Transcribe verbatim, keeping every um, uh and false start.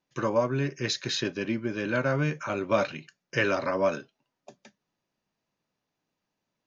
Probable es que se derive del árabe al-barri, el arrabal.